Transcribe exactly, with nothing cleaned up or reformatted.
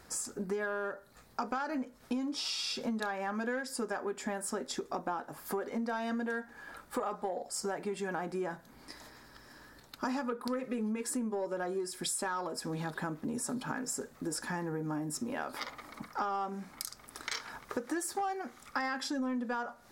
They're about an inch in diameter, so that would translate to about a foot in diameter for a bowl. So that gives you an idea. I have a great big mixing bowl that I use for salads when we have company sometimes that this kind of reminds me of. Um, but this one I actually learned about